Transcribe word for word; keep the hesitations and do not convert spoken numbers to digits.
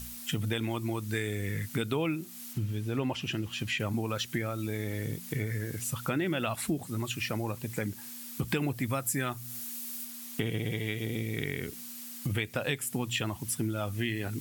יש הבדל מאוד מאוד גדול, וזה לא משהו שאני חושב שאמור להשפיע על שחקנים, אלא הפוך, זה משהו שאמור לתת להם יותר מוטיבציה, ואת האקסטרות שאנחנו צריכים להביא